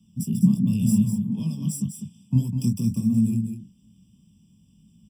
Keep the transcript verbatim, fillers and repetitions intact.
Siis mä, meillä on olemassa. Mutta tota, no niin,